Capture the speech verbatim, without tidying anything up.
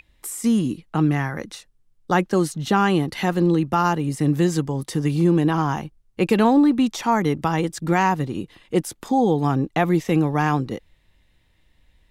see a marriage. Like those giant heavenly bodies invisible to the human eye, it can only be charted by its gravity, its pull on everything around it.